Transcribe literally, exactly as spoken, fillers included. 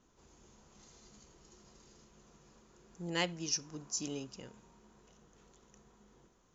ненавижу будильники